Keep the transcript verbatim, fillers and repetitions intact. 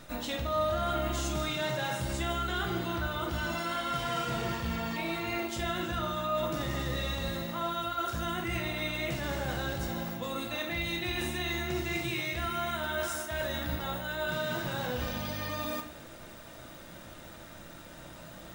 که باران شوید از جانم گناهم، این کلام آخرینت برده میل زندگی از سر من.